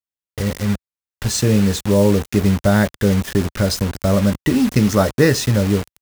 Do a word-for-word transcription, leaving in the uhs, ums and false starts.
in, in pursuing this role of giving back, going through the personal development, doing things like this. You know, you're